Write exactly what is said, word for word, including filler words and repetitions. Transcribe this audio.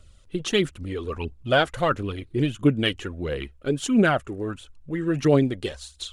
He chaffed me a little, laughed heartily in his good-natured way, and soon afterwards we rejoined the guests.